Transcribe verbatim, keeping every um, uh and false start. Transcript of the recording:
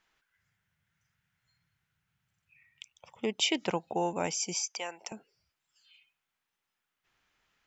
включи другого ассистента